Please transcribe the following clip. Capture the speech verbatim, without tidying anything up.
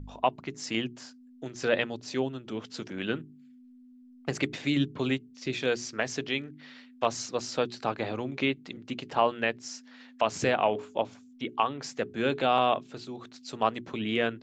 abgezielt unsere Emotionen durchzuwühlen. Es gibt viel politisches Messaging, was, was heutzutage herumgeht im digitalen Netz, was sehr auf, auf die Angst der Bürger versucht zu manipulieren,